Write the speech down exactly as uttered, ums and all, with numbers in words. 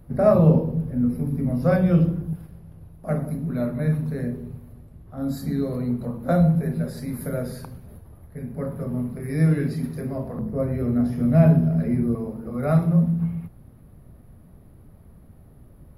Estado en los últimos años, particularmente han sido importantes las cifras que el puerto de Montevideo y el sistema portuario nacional ha ido logrando.